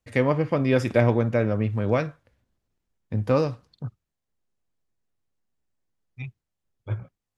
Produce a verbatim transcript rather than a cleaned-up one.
Es que hemos respondido si te has dado cuenta de lo mismo igual, en todo. Sí.